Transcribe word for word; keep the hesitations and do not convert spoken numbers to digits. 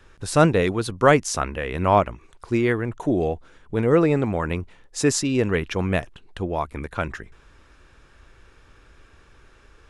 The Sunday was a bright Sunday in autumn, clear and cool, when early in the morning Sissy and Rachel met to walk in the country.